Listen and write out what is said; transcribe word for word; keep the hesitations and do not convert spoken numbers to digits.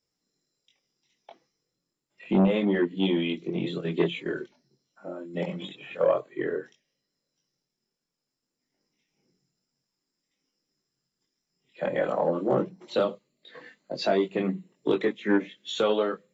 If you name your view, you can easily get your uh, names to show up here. You kind of got it all in one. So that's how you can look at your solar